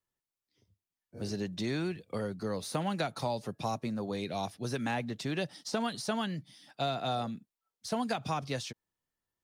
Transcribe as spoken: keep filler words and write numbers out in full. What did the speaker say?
Was it a dude or a girl? Someone got called for popping the weight off. Was it Magnituda? Someone, someone, uh, um, someone got popped yesterday.